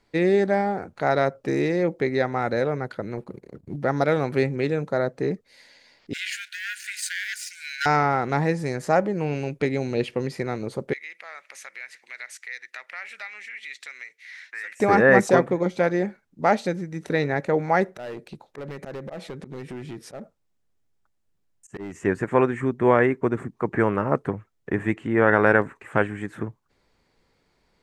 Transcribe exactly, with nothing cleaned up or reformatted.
Era karatê, eu peguei amarela na ca- no, amarela não, vermelha no karatê. E judô eu fiz só assim na, na resenha, sabe? Não, não peguei um mestre pra me ensinar, não. Só peguei pra, pra saber assim, como era as quedas e tal, pra ajudar no jiu-jitsu também. Só que tem uma arte É, marcial que quando... eu gostaria bastante de treinar, que é o Muay Thai, que complementaria bastante o meu jiu-jitsu, sabe? Sei, sei. Você falou do judô aí, quando eu fui pro campeonato, eu vi que a galera que faz jiu-jitsu